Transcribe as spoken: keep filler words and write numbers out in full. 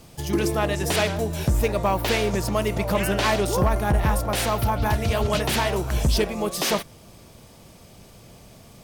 Judas not a disciple. Think about fame as money becomes an idol. So I gotta ask myself how badly I want a title. Should be more to yourself.